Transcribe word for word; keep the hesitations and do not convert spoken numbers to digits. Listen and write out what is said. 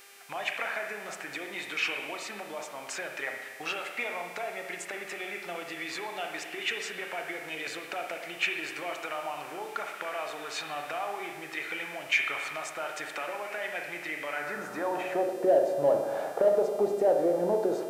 Матч проходил на стадионе Издюшор восемь в областном центре. Уже в первом тайме представитель элитного дивизиона обеспечил себе победный результат. Отличились дважды Роман Волков, Паразу Лосинодау и Дмитрий Халимончиков. На старте второго тайма Дмитрий Бородин сделал счет пять ноль. Правда, спустя две минуты